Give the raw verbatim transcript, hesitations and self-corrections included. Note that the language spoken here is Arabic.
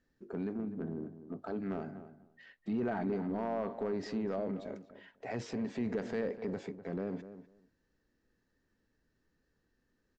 بكلمهم بالمكالمة تقيلة عليهم، اه كويسين، اه مش عارف. تحس ان في جفاء كده في الكلام.